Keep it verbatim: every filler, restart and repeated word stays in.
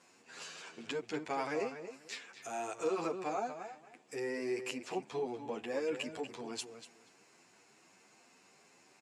de préparer euh, un repas et qui prend pour modèle, qui prend pour